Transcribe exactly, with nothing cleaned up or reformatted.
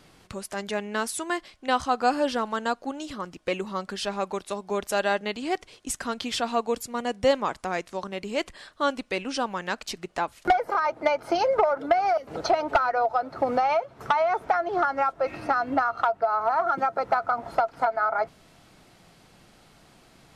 Փոստանջանն ասում է, նախագահը ժամանակ ունի հանդիպելու հանքը շահագործող գործարարների հետ, իսկ հանքի շահագործմանը դեմ արտահայտվողների հետ հանդիպելու ժամանակ չգտավ։ Մեզ հայտնեցին, որ մեզ չեն կարող ընդունել Հայաստանի Հանրապետության նախագահը, Հանրապետական կուսակցության առաջ